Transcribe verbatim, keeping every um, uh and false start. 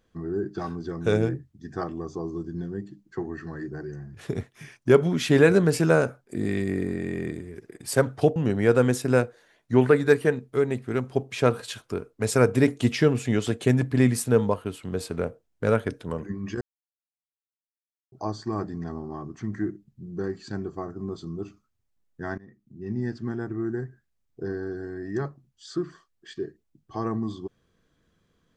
Böyle canlı canlı Hı. bir gitarla sazla dinlemek çok hoşuma gider yani. Ya bu şeylerde mesela eee, sen pop mu ya da mesela yolda giderken örnek veriyorum pop bir şarkı çıktı. Mesela direkt geçiyor musun yoksa kendi playlistine mi bakıyorsun mesela? Merak ettim onu. Güncel asla dinlemem abi. Çünkü belki sen de farkındasındır. Yani yeni yetmeler böyle e, ya sırf işte paramız